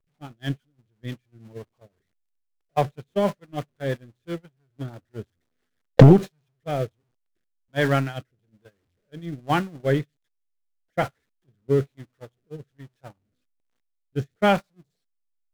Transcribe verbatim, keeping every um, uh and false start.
financial intervention in Molokai. After staff were not paid and services now at risk, water supplies may run out within days. Only one waste truck is working across all three towns. This crisis